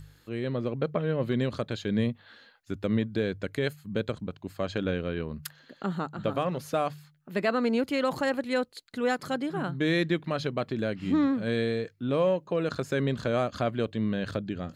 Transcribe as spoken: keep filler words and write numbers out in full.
אז הרבה פעמים מבינים אחד את השני, זה תמיד תקף, בטח בתקופה של ההיריון. דבר נוסף, וגם המיניות היא לא חייבת להיות תלוית חדירה. בדיוק מה שבאתי להגיד. לא כל יחסי מין חייב להיות עם חדירה.